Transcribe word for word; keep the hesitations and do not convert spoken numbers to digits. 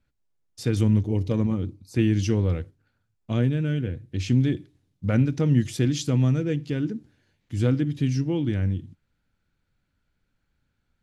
Sezonluk ortalama seyirci olarak. Aynen öyle. E şimdi ben de tam yükseliş zamanına denk geldim. Güzel de bir tecrübe oldu yani.